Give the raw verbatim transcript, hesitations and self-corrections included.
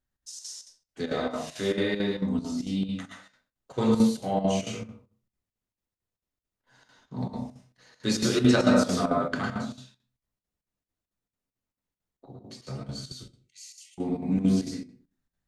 der Film, Musik, Kunstbranche. Oh. Bist du international bekannt? Gut, dann bist du Musik.